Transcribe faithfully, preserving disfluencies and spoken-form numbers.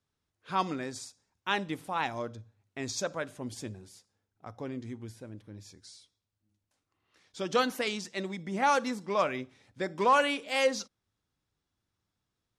harmless, undefiled, and separate from sinners, according to Hebrews seven twenty-six. So John says, and we beheld his glory, the glory as